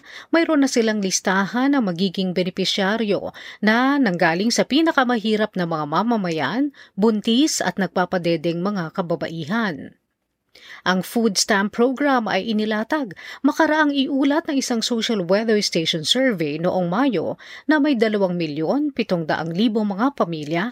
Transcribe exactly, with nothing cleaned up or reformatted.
Mayroon na silang listahan ng magiging benepisyaryo na nanggaling sa pinakamahirap na mga mamamayan, buntis at nagpapadedeng mga kababaihan. Ang food stamp program ay inilatag makaraang iulat ng isang social weather station survey noong Mayo na may dalawang milyon pitong daang libong mga pamilya